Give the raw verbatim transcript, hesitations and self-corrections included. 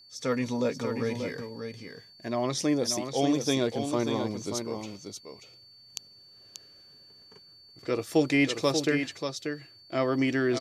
starting to let starting go right to let here. Go right here. And honestly, that's and the honestly, only that's thing the I can find wrong with this boat. With this boat. We've got a full gauge cluster. Full gauge cluster. Our meter is